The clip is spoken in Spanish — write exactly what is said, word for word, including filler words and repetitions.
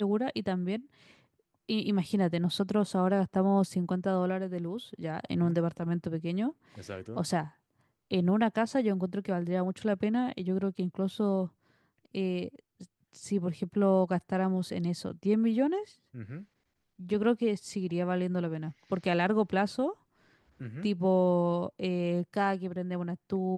segura y también, i- imagínate, nosotros ahora gastamos cincuenta dólares de luz ya en un departamento pequeño. O Exacto. sea, en una casa yo encuentro que valdría mucho la pena y yo creo que incluso eh, si, por ejemplo, gastáramos en eso diez millones, Ujú, yo creo que seguiría valiendo la pena. Porque a largo plazo, ujú. tipo, eh, cada que prendemos una estufa,